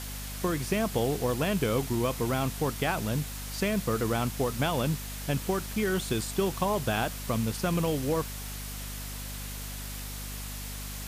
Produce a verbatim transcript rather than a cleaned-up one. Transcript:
For example, Orlando grew up around Fort Gatlin, Sanford around Fort Mellon, and Fort Pierce is still called that from the Seminole War.